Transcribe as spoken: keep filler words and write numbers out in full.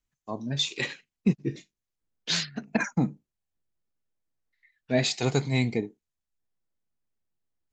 طب ماشي. ماشي تلاتة اتنين كده.